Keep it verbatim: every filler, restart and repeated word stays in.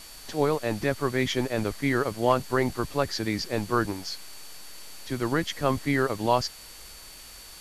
Toil and deprivation and the fear of want bring perplexities and burdens. To the rich come fear of loss,